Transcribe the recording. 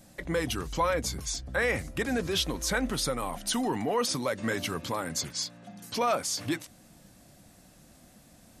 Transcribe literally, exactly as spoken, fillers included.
major appliances and get an additional ten percent off two or more select major appliances. Plus, get